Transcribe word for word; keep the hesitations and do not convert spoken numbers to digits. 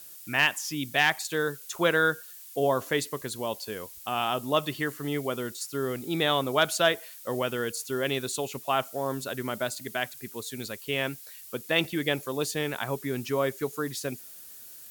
Matt C. Baxter, Twitter, or Facebook as well, too. Uh, I'd love to hear from you, whether it's through an email on the website or whether it's through any of the social platforms. I do my best to get back to people as soon as I can. But thank you again for listening. I hope you enjoy. Feel free to send